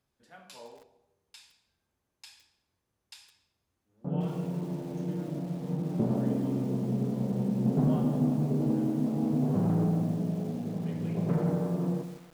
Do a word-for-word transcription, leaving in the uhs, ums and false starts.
Tempo.